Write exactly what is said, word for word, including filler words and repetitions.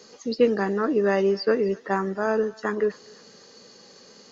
by'ingano, ibarizo, ibitambaro cyangwa ibikoresho.